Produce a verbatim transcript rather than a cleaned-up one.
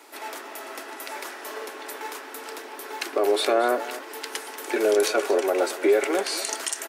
Vamos a de una vez a formar las piernas.